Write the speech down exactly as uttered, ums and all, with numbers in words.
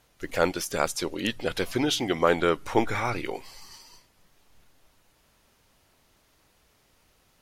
Benannt ist der Asteroid nach der finnischen Gemeinde Punkaharju.